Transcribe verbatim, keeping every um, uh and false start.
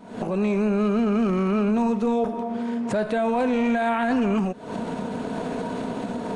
النذر فتول عنه